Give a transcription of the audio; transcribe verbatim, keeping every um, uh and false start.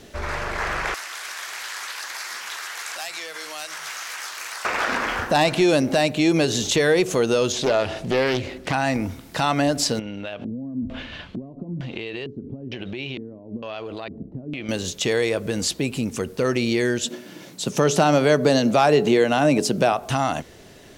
Thank you, everyone. Thank you, and thank you, Missus Cherry, for those uh, very kind comments and that warm welcome. It is a pleasure to be here, although I would like to tell you, Missus Cherry, I've been speaking for thirty years. It's the first time I've ever been invited here, and I think it's about time.